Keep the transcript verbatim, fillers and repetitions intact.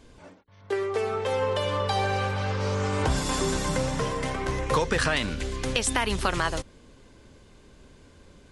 COPE Jaén. Estar informado.